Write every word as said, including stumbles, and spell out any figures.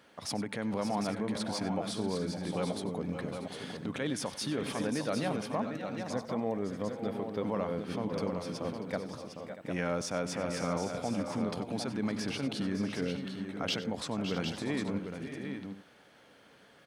ressemblait quand même vraiment à un album parce que c'est des morceaux, euh, des vrais morceaux quoi. Donc, euh, donc là il est sorti euh, fin d'année dernière, n'est-ce pas? Exactement, le vingt-neuf octobre. Voilà, euh, fin octobre, c'est ça. quatre. Et euh, ça, ça, ça reprend du coup notre concept des mic sessions qui est donc euh, à chaque morceau un nouvel invité. Et donc,